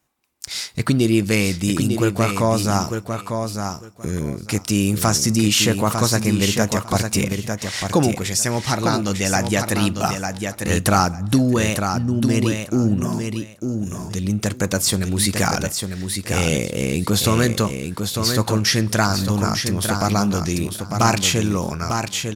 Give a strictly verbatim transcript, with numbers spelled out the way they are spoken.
E quindi rivedi, e quindi in, quel rivedi qualcosa, in quel qualcosa eh, che ti infastidisce, che qualcosa che in verità ti appartiene. Comunque ci stiamo parlando Comunque, della, stiamo diatriba, parlando della diatriba eh, tra due tra numeri uno, uno dell'interpretazione musicale, musicale. E, e in questo e, momento, in questo momento sto concentrando sto un attimo, sto parlando di Barcellona. Barcellona.